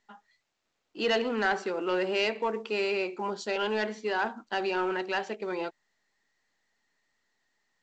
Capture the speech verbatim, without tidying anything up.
ir al gimnasio. Lo dejé porque como estoy en la universidad, había una clase que me había